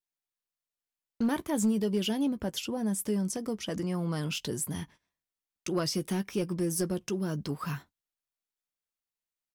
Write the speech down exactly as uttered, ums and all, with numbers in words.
Marta z niedowierzaniem patrzyła na stojącego przed nią mężczyznę. Czuła się tak, jakby zobaczyła ducha.